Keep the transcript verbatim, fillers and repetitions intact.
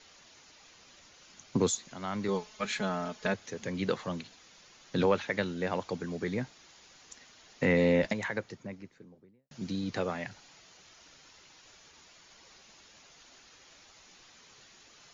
بصي، انا عندي ورشه بتاعت تنجيد افرنجي، اللي هو الحاجه اللي ليها علاقه بالموبيليا. آه، اي حاجه بتتنجد في الموبيليا دي تبع يعني.